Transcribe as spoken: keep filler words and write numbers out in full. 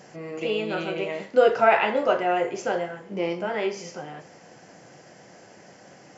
pain or something no correct I know got that one it's not that one the one I use is not that one